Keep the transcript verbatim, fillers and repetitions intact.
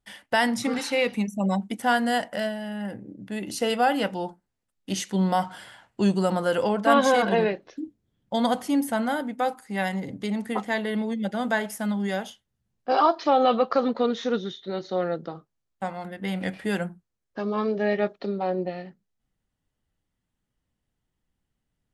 Ben şimdi şey yapayım sana. Bir tane e, bir şey var ya, bu iş bulma uygulamaları. Oradan Ha bir şey ha buldum. evet. Onu atayım sana, bir bak, yani benim kriterlerime uymadı ama belki sana uyar. E, At valla bakalım konuşuruz üstüne sonra da. Tamam bebeğim, öpüyorum. Tamamdır öptüm ben de.